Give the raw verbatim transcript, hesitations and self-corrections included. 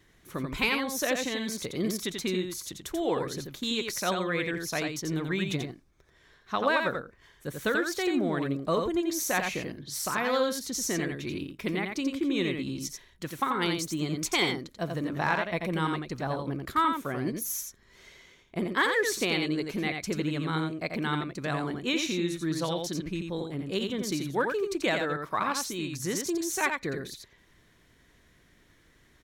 From panel sessions to institutes to tours of key accelerator sites in the region. However, the Thursday morning opening session, Silos to Synergy, Connecting Communities, defines the intent of the Nevada Economic Development Conference, and understanding the connectivity among economic development issues results in people and agencies working together across the existing sectors